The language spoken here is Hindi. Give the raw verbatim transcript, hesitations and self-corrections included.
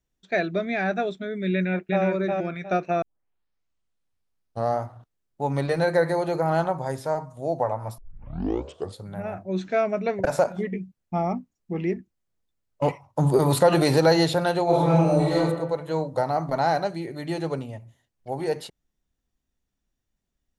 उसका एल्बम ही आया था, उसमें भी मिलियनर था और एक बोनीता था। हाँ, वो मिलियनर करके वो जो गाना है ना भाई साहब, वो बड़ा मस्त है आजकल सुनने हाँ में। उसका मतलब ऐसा वीडियो। हाँ बोलिए। उ- उ- उसका जो विजुअलाइजेशन है, जो वो मूवी है उसके ऊपर जो गाना बनाया है ना, वी, वीडियो जो बनी है वो भी अच्छी